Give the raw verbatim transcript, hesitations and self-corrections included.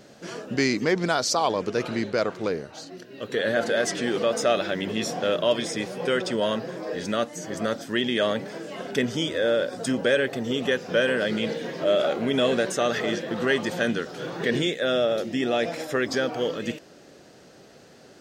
be maybe not Salah, but they can be better players. Okay, I have to ask you about Salah. I mean, he's uh, obviously thirty-one. He's not. He's not really young. Can he uh, do better? Can he get better? I mean, uh, we know that Salah is a great defender. Can he uh, be like, for example, a de-